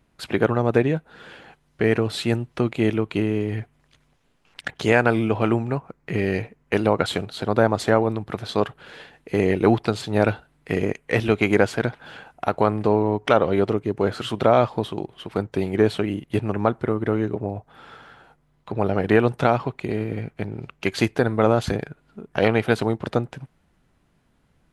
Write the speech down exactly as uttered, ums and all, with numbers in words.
explicar una materia, pero siento que lo que quedan a los alumnos eh, es la vocación. Se nota demasiado cuando un profesor eh, le gusta enseñar, eh, es lo que quiere hacer, a cuando, claro, hay otro que puede ser su trabajo, su, su fuente de ingreso y, y es normal, pero creo que como, como la mayoría de los trabajos que, en- que existen en verdad, se, hay una diferencia muy importante.